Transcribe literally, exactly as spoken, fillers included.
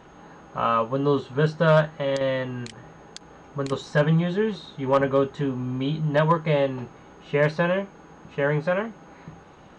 Uh, Windows Vista and Windows seven users, you want to go to Meet Network and Share Center, Sharing Center.